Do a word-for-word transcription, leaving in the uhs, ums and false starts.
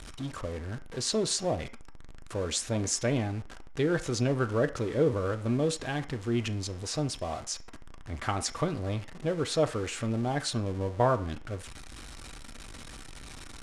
equator is so slight. For as things stand, the Earth is never directly over the most active regions of the sunspots, and consequently never suffers from the maximum bombardment of